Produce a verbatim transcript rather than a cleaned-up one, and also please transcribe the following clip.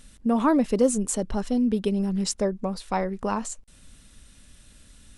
No harm if it isn't, said Puffin, beginning on his third most fiery glass.